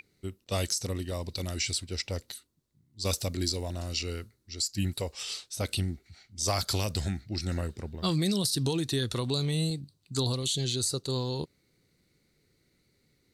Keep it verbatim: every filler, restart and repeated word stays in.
tá extraliga alebo tá najvyššia súťaž tak zastabilizovaná, že, že s týmto, s takým základom už nemajú problém. No, v minulosti boli tie problémy dlhoročne, že sa to